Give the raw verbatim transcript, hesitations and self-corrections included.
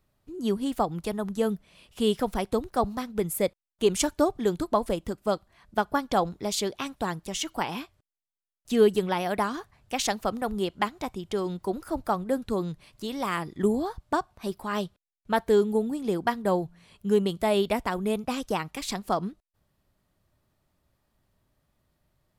nhiều hy vọng cho nông dân khi không phải tốn công mang bình xịt, kiểm soát tốt lượng thuốc bảo vệ thực vật và quan trọng là sự an toàn cho sức khỏe. Chưa dừng lại ở đó, các sản phẩm nông nghiệp bán ra thị trường cũng không còn đơn thuần chỉ là lúa, bắp hay khoai, mà từ nguồn nguyên liệu ban đầu, người miền Tây đã tạo nên đa dạng các sản phẩm.